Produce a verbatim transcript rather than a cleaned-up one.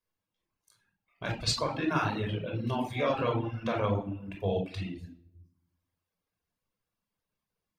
Mae'r pysgodyn aur yn nofio rownd a rownd bob dydd.